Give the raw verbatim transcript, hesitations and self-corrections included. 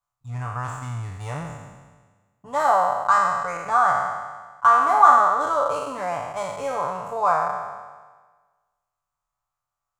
University Museum? No, I'm afraid not. I know I'm a little ignorant and ill-informed.